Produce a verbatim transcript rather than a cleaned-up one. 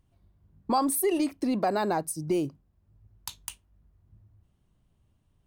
Momsy lick three banana today